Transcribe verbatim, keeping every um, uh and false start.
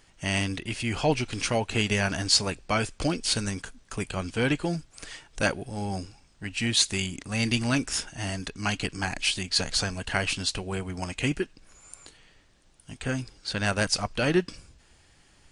And if you hold your control key down and select both points and then click on vertical, that will reduce the landing length and make it match the exact same location as to where we want to keep it. Okay, so now that's updated.